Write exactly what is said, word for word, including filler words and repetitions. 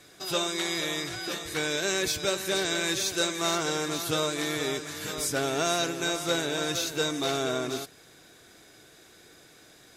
تویی خش به خشت من، تویی سرنوشت من.